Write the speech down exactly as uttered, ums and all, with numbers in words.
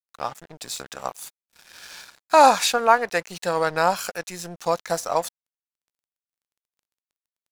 Grafen in Düsseldorf. Ach, schon lange denke ich darüber nach, äh, diesen Podcast